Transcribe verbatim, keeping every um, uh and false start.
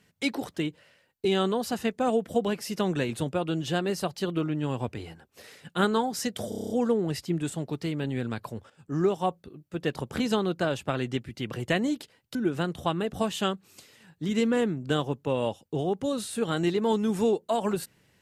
écourté. Et un an, ça fait peur aux pro-Brexit anglais. Ils ont peur de ne jamais sortir de l'Union européenne. Un an, c'est trop long, estime de son côté Emmanuel Macron. L'Europe peut être prise en otage par les députés britanniques le vingt-trois mai prochain. L'idée même d'un report repose sur un élément nouveau. Or, le